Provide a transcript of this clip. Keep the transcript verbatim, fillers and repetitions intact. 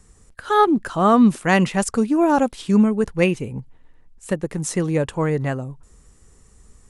"Come, come, Francesco, you are out of humour with waiting," said the conciliatory Nello.